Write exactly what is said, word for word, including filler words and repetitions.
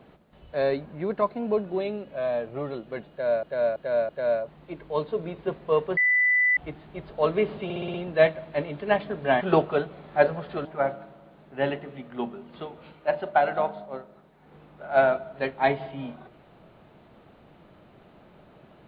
Uh, you were talking about going uh, rural, but uh, uh, uh, uh, it also beats the purpose. It's it's always seen that an international brand local as opposed to to act relatively global. So that's a paradox, or uh, that I see.